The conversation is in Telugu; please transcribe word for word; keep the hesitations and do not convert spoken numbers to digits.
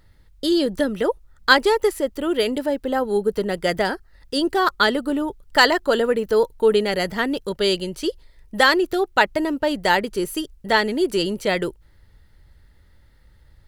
ఈ యుద్ధంలో అజాతశత్రు రెండు వైపులా ఊగుతున్న గద, ఇంకా అలుగులు, కల కొడవలితో కూడిన రథాన్ని ఉపయోగించి దానితో పట్టణంపై దాడి చేసి దానిని జయించాడు.